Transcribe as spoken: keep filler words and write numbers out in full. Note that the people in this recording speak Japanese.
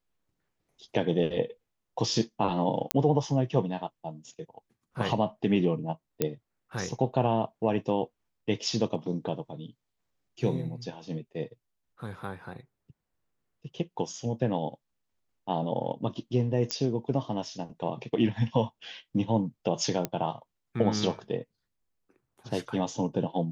きっかけで、腰、あの、もともとそんなに興味なかったんですけど、はい。ハマって見るようになって、はい。そこから割と歴史とか文化とかに興味を持ちええ始めて、はいはいはい。で、結構その手の、あの、まあ、げ現代中国の話なんかは結構いろいろ日本とは違うから面白くうん。て、最近は確かに。その手の本